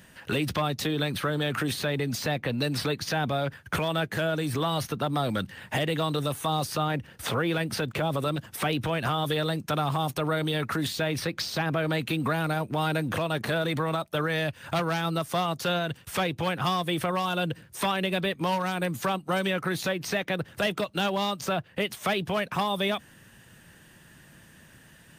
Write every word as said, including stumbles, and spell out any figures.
Leads by two lengths, Romeo Crusade in second, then Slick Sabo. Clonner Curly's last at the moment. Heading onto the far side, three lengths had cover them. Fay Point Harvey a length and a half to Romeo Crusade. Slick Sabo making ground out wide, and Clonner Curly brought up the rear around the far turn. Fay Point Harvey for Ireland, finding a bit more out in front. Romeo Crusade second. They've got no answer. It's Fay Point Harvey up.